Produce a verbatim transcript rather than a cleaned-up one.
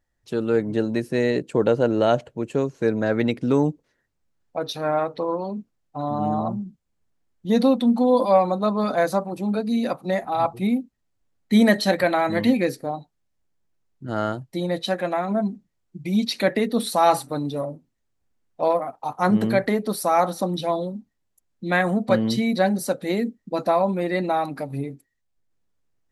चलो एक जल्दी से छोटा सा लास्ट पूछो, फिर मैं भी निकलूं। अच्छा तो आ, हम्म। ये तो तुमको आ, मतलब ऐसा पूछूंगा कि अपने आप ही तीन अक्षर का नाम है, हम्म। ठीक है इसका। हाँ। तीन अक्षर का नाम है। बीच कटे तो सास बन जाऊं, और अ- अंत हम्म। कटे तो सार समझाऊं। मैं हूं हम्म। पक्षी रंग सफेद, बताओ मेरे नाम का भेद।